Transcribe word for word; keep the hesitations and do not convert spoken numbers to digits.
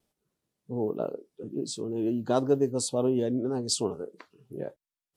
Oh, la, sono i gadget che sparo io non è che sono. Yeah.